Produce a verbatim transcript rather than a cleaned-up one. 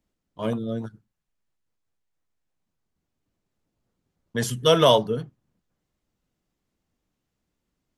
Aynen aynen. Mesutlarla aldı.